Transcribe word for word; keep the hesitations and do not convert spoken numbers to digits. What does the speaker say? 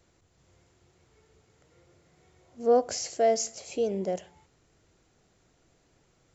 вокс фест финдер